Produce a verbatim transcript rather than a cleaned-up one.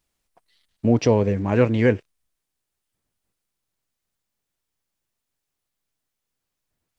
mucho de mayor nivel.